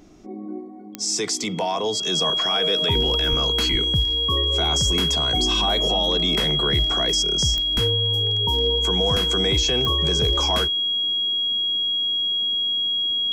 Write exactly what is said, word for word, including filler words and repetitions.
sixty bottles is our private label M L Q. Fast lead times, high quality, and great prices. For more information, visit cart